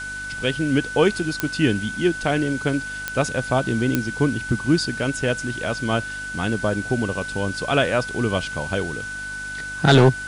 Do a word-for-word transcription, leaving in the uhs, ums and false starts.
sprechen, mit euch zu diskutieren. Wie ihr teilnehmen könnt, das erfahrt ihr in wenigen Sekunden. Ich begrüße ganz herzlich erstmal meine beiden Co-Moderatoren. Zuallererst Ole Waschkau. Hi Ole. Hallo.